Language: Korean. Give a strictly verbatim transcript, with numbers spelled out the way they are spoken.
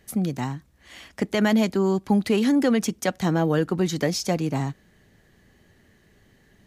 습니다. 그때만 해도 봉투에 현금을 직접 담아 월급을 주던 시절이라